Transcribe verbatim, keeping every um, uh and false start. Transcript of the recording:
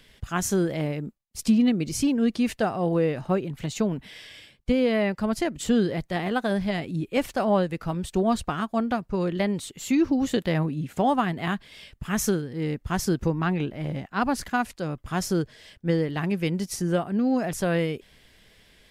presset af stigende medicinudgifter og øh, høj inflation. Det øh, kommer til at betyde, at der allerede her i efteråret vil komme store sparerunder på landets sygehuse, der jo i forvejen er presset, øh, presset på mangel af arbejdskraft og presset med lange ventetider. Og nu altså... Øh,